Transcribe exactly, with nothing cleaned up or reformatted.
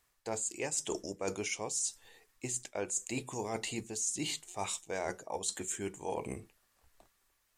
Das erste Obergeschoss ist als dekoratives Sichtfachwerk ausgeführt worden.